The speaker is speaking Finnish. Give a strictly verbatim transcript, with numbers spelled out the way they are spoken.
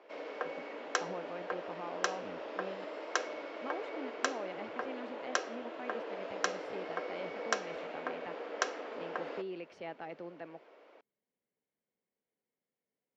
pahoinvointia, paha oloa, mm. niin mä uskon, että joo, ja ehkä siinä on sitten niinku kaikista eniten kyse siitä, että ei ehkä tunnisteta niitä niinku fiiliksiä tai tuntemuksia